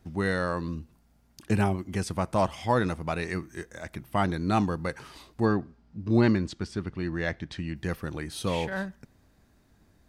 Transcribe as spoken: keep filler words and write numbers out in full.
where, um, and I guess if I thought hard enough about it, it, it, I could find a number, but where women specifically reacted to you differently. So sure.